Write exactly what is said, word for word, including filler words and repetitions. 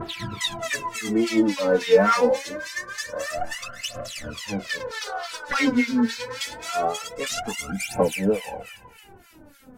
What do you mean by the owl? Fighting uh, instruments of will.